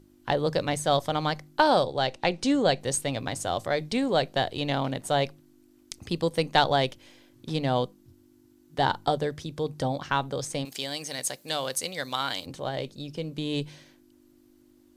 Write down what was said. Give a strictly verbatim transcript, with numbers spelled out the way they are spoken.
I look at myself and I'm like, oh, like I do like this thing of myself, or I do like that, you know, and it's like people think that like, you know, that other people don't have those same feelings. And it's like, no, it's in your mind. Like you can be